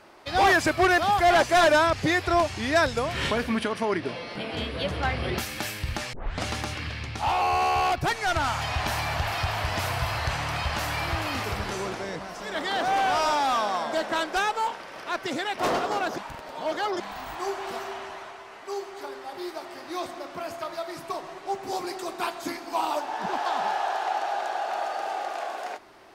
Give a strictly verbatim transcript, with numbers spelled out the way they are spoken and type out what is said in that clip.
Oye, se ponen no, cara a cara, Pietro y Aldo. ¿Cuál es tu luchador favorito? Eh, Jeff Hardy. ¡Oh, Tangana! Mira que oh. De candado a tijereta voladora. Nunca, nunca en la vida que Dios me presta había visto un público tan chingón.